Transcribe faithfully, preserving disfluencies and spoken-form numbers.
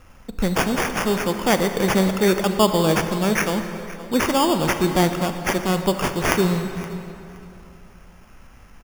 The Princess Social Credit is as great a bubble as commercial. We should all of us be bankrupt if our books will soon